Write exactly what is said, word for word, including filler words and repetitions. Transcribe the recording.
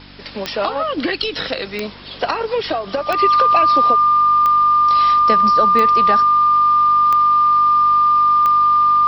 მუშაობ? გეკითხები. არ მუშაობ, დაკვეთითქო პასუხობ. დევნის ობიექტი რა